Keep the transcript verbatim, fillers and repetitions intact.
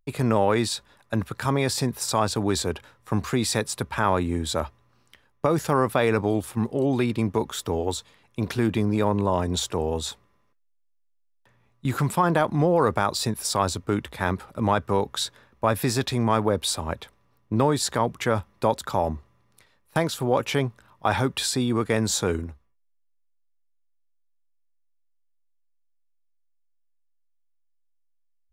make a noise, and becoming a synthesizer wizard from presets to power user. Both are available from all leading bookstores, including the online stores. You can find out more about Synthesizer Bootcamp and my books by visiting my website, noise sculpture dot com. Thanks for watching. I hope to see you again soon.